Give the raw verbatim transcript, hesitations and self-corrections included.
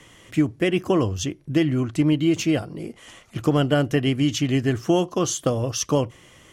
più pericolosi degli ultimi dieci anni. Il comandante dei Vigili del Fuoco, Sto Scott